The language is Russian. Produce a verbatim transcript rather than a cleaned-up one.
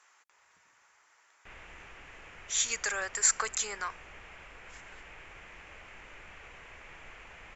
Хитрая ты скотина!